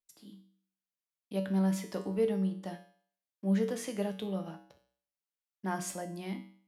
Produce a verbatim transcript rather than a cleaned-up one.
Jakmile si to uvědomíte, můžete si gratulovat. Následně